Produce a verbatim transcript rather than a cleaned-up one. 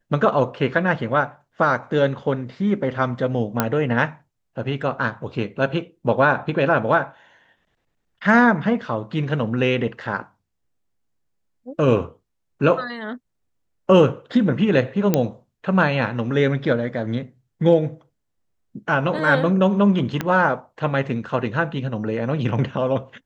มันก็โอเคข้างหน้าเขียนว่าฝากเตือนคนที่ไปทำจมูกมาด้วยนะแล้วพี่ก็อ่ะโอเคแล้วพี่บอกว่าพี่ไปเล่าบอกว่าห้ามให้เขากินขนมเลเด็ดขาดเออแล้วทำไมอ่ะเออคิดเหมือนพี่เลยพี่ก็งงทำไมอ่ะขนมเลมันเกี่ยวอะไรกับอย่างงี้งงอ่าน้องเออ่าน้องน้อองน้องหญิงคิดว่าทำไมถึงเขาถึงห้ามกินขนมเลอ่ะน้องหญิงลองเดาลอง